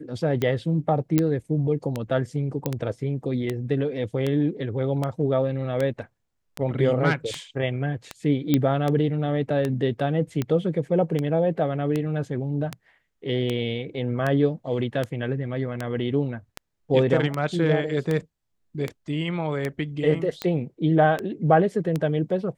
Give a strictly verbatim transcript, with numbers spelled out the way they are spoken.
O sea, ya es un partido de fútbol como tal, cinco contra cinco y es de lo- eh, fue el, el juego más jugado en una beta. Rompió récord, Rematch. rematch, sí, y van a abrir una beta de, de tan exitoso que fue la primera beta, van a abrir una segunda eh, en mayo, ahorita a finales de mayo van a abrir una. ¿Y este Podríamos rematch jugar es, es eso. de, de Steam o de Epic Es de Games? Steam y la, vale setenta mil pesos